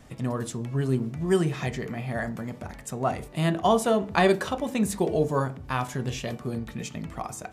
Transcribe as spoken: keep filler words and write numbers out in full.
in order to really, really hydrate my hair and bring it back to life. And also, I have a couple things to go over after the shampoo and conditioning process.